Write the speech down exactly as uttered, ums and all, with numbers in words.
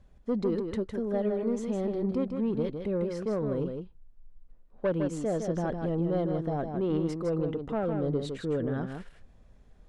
The Duke took the letter in his hand and did read it very slowly. What he says about young men without means going into Parliament is true enough.